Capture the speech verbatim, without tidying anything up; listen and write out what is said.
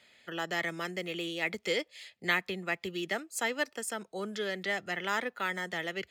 பொருளாதார மந்த நிலையை அடுத்து நாட்டின் வட்டி வீதம் சைபர் தசம் ஒன்று என்ற வரலாறு காணாத அளவிற்கு